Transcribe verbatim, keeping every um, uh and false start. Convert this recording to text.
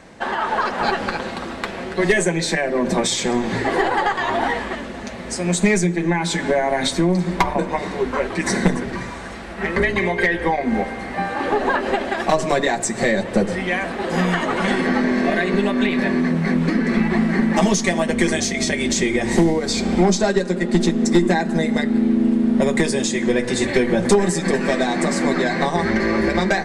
Hogy ezen is elronthassam. Szóval most nézzünk egy másik beállást, jó? Hangolj egy picit. Megnyomok egy gombot. Az majd játszik helyetted. Igen. Arra indul a playback. Na most kell majd a közönség segítsége. Fú, és most adjatok egy kicsit gitárt még, meg, meg a közönségből egy kicsit többet. Torzítókad át, azt mondják. Aha, de már be...